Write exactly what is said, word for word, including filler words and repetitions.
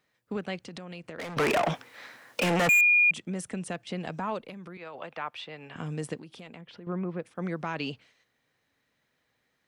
who would like to donate their embryo. And that's a misconception about embryo adoption um, is that we can't actually remove it from your body.